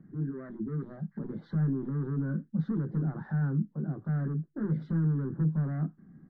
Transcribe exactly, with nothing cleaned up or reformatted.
بالوالديها والإحسان إليهما وصلة الأرحام والأقارب والإحسان إلى الفقراء